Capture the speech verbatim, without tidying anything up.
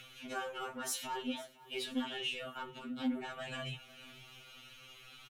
L'enorme Westfàlia és una regió amb un panorama idíl·lic.